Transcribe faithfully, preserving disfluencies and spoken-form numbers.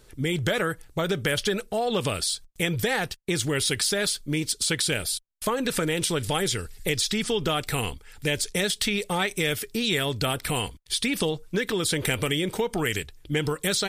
made better by the best in all of us. And that is where success meets success. Find a financial advisor at Stifel dot com. That's S T I F E L dot com. Stifel, Nicholas and Company, Incorporated. Member S I